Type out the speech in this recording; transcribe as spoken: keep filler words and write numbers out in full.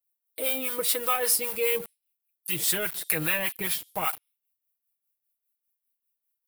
em merchandising, em t-shirts, canecas, pá,